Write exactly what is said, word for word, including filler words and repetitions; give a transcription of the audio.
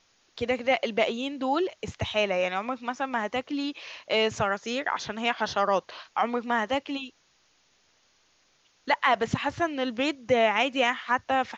كده، كده الباقيين دول استحالة، يعني عمرك مثلًا ما هتاكلي آآ صراصير عشان هي حشرات، عمرك ما هتاكلي. لأ، بس حاسة إن البيض عادي يعني حتى في